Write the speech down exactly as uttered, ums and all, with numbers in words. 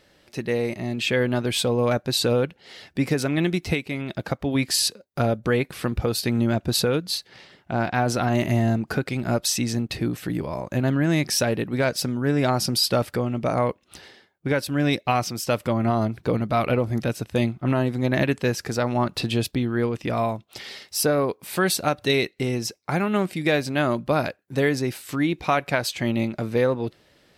today and share another solo episode because I'm going to be taking a couple weeks uh, break from posting new episodes uh, as I am cooking up season two for you all. And I'm really excited. We got some really awesome stuff going about. We got some really awesome stuff going on, going about. I don't think that's a thing. I'm not even going to edit this because I want to just be real with y'all. So first update is, I don't know if you guys know, but there is a free podcast training available